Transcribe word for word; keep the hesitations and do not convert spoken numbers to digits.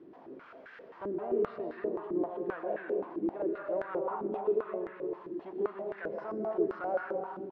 Também sofremos nosso carinho e gratidão a todo mundo que por indicação do Estado